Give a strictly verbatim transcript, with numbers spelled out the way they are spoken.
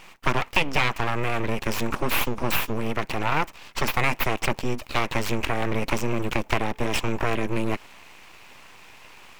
arra egyáltalán ne emlékezzünk hosszú-hosszú éveken át, és aztán egyszer csak így elkezdjünk rá emlékezni mondjuk egy terápiás munka eredménye.